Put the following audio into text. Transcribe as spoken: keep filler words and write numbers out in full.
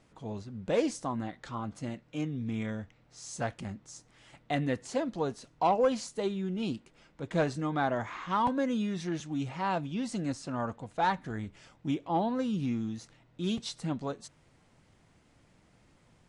based on that content in mere seconds. And the templates always stay unique because no matter how many users we have using Instant Article Factory, we only use each template